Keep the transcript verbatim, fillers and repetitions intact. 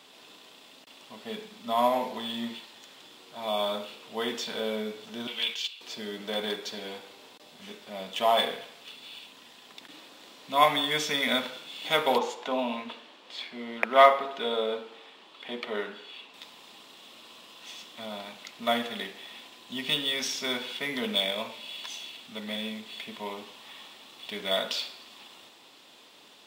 Okay, now we uh, wait a little bit to let it uh, uh, dry. Now I'm using a pebble stone to rub the paper uh, lightly. You can use a fingernail. The many people do that.